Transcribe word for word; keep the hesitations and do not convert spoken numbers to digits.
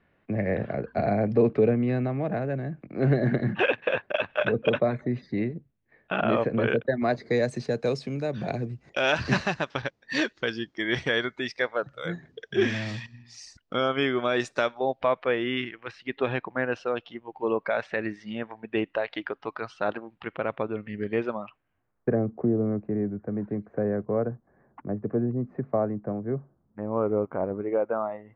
É, a, a doutora é minha namorada, né? Botou pra assistir. Ah, Nessa, pô. nessa temática aí, assistir até os filmes da Barbie. Ah, pode crer, aí não tem escapatória. Não. Meu amigo, mas tá bom o papo aí. Eu vou seguir tua recomendação aqui, vou colocar a sériezinha, vou me deitar aqui que eu tô cansado e vou me preparar pra dormir, beleza, mano? Tranquilo, meu querido. Também tenho que sair agora. Mas depois a gente se fala então, viu? Demorou, cara. Obrigadão aí.